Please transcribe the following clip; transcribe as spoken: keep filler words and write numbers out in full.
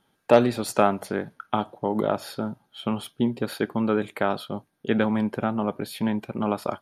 Tali sostanze, acqua o gas, sono spinti a seconda del caso ed aumenteranno la pressione interna alla sacca.